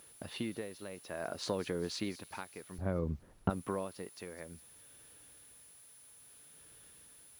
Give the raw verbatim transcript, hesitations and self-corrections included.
A few days later, a soldier received a packet from home and brought it to him.